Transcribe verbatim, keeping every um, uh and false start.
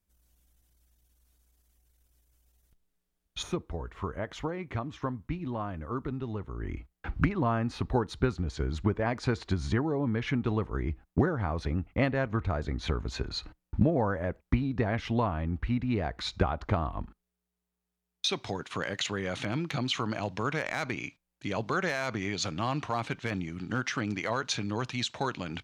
Support for X-Ray comes from Beeline Urban Delivery. Beeline supports businesses with access to zero-emission delivery, warehousing, and advertising services. More at b dash line p d x dot com. Support for X-Ray F M comes from Alberta Abbey. The Alberta Abbey is a nonprofit venue nurturing the arts in Northeast Portland